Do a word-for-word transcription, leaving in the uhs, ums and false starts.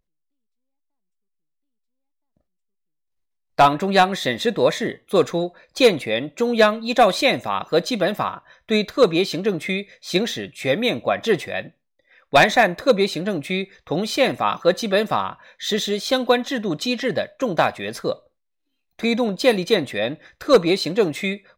党中央审时度势，作出健全中央依照宪法和基本法对特别行政区行使全面管制权，完善特别行政区同宪法和基本法实施相关制度机制的重大决策，推动建立健全特别行政区